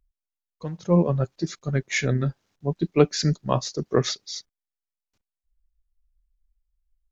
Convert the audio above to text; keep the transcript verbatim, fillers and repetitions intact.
Control on active connection multiplexing master process.